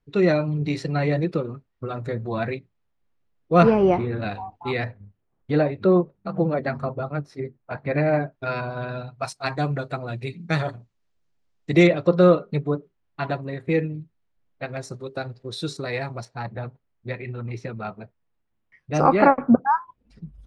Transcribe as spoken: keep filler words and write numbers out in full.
Itu yang di Senayan itu loh, bulan Februari. Wah, Iya, ya. gila. Iya, gila itu aku nggak nyangka banget sih. Akhirnya eh, pas Adam datang lagi. Jadi aku tuh nyebut Adam Levine dengan sebutan khusus lah ya, Mas Adam, biar Indonesia banget. Dan So ya, akrab banget.